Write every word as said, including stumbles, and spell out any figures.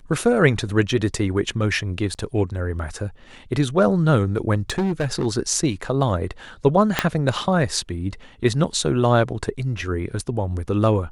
Referring to the rigidity which motion gives to ordinary matter, it is well known that when two vessels at sea collide, the one having the higher speed is not so liable to injury as the one with the lower.